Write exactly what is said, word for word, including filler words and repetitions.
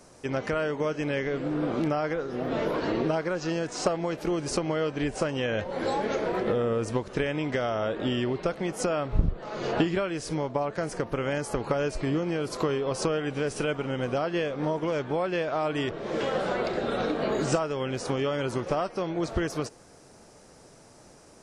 I na kraju godine nagra, nagrađen je sam moj trud i svo moje odricanje e, zbog treninga i utakmica. Igrali smo balkanska prvenstva u kadetskoj i juniorskoj, osvojili dve srebrne medalje, moglo je bolje, ali zadovoljni smo i ovim rezultatom. Uspeli smo